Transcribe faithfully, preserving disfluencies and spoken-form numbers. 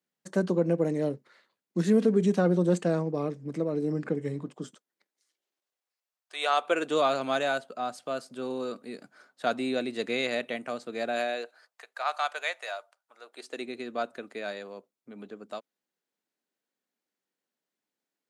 तो करने पड़ेंगे यार। उसी में तो बिजी था, अभी तो जस्ट आया हूँ बाहर, मतलब अरेंजमेंट करके ही कुछ कुछ। तो यहाँ पर जो आ- हमारे आस आसपास जो ये शादी वाली जगह है, टेंट हाउस वगैरह है, क- कहाँ कहाँ पे गए थे आप? मतलब किस तरीके की बात करके आए हो आप, भी मुझे बताओ।